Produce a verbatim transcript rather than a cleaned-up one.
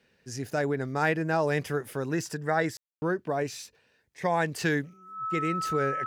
If they win a maiden, they'll enter it for a listed race, group race, trying to get into a, a